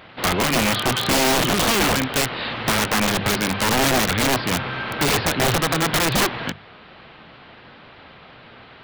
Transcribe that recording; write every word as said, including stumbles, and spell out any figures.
pagó unos subsidios solamente para cuando se presentó una emergencia. Y esa, y esa tratamiento de salud